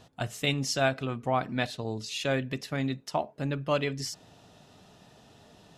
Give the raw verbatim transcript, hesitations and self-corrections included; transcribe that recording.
A thin circle of bright metals showed between the top and the body of the...